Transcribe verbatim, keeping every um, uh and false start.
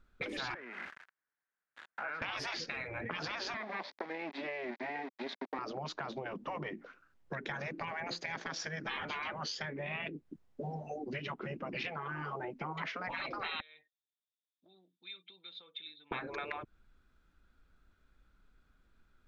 Às vezes, às vezes eu gosto também de ver disco com as músicas no YouTube, porque ali pelo menos tem a facilidade de você ver o, o videoclipe original, né? Então eu acho legal também. É, o, o YouTube eu só utilizo mais o meu nome.